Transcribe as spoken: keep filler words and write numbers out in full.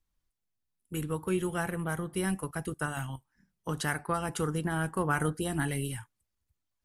Bilboko hirugarren barrutian kokatuta dago, Otxarkoaga-Txurdinagako barrutian alegia.